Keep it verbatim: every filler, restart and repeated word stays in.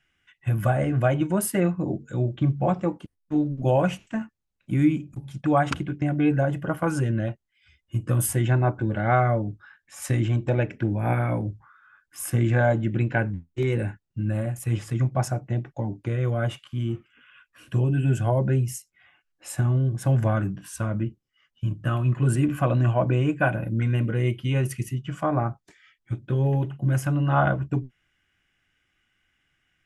Vai, vai de você. O, o que importa é o que tu gosta e o que tu acha que tu tem habilidade para fazer, né? Então, seja natural, seja intelectual, seja de brincadeira, né? Seja, seja um passatempo qualquer, eu acho que todos os hobbies são, são válidos, sabe? Então, inclusive, falando em hobby aí, cara, me lembrei aqui, eu esqueci de te falar. Eu tô começando na, eu tô